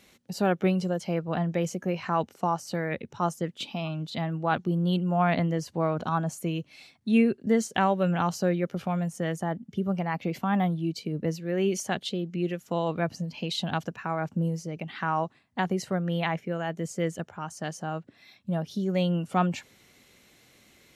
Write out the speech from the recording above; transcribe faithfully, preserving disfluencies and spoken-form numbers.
sort of bring to the table and basically help foster positive change and what we need more in this world, honestly. You, this album and also your performances that people can actually find on YouTube is really such a beautiful representation of the power of music and how, at least for me, I feel that this is a process of, you know, healing from trauma.